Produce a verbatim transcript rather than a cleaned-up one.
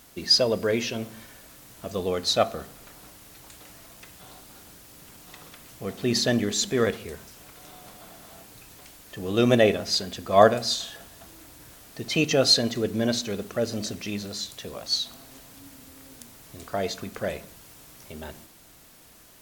the celebration of the Lord's Supper. Lord, please send your Spirit here to illuminate us and to guard us, to teach us and to administer the presence of Jesus to us. In Christ we pray. Amen.